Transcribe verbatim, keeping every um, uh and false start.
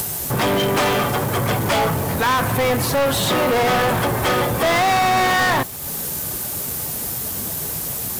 Life ain't so shitty. Yeah.